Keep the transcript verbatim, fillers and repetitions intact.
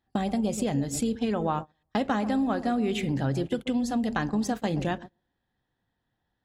拜登嘅私人律師披露話，喺拜登外交與全球接觸中心嘅辦公室發現咗